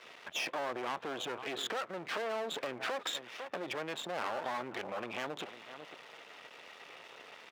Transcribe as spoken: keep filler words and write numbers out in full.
are the authors of Escarpment Trails and Trucks, and they join us now on Good Morning Hamilton.